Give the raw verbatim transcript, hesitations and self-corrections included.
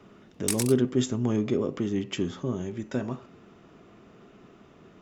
the longer the phrase the more you get what phrase do you choose !huh! every time ah